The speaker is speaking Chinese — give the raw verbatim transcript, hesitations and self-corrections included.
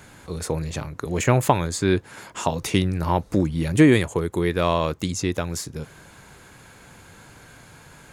耳熟能详的歌。我希望放的是好听，然后不一样，就有点回归到 D J 当时的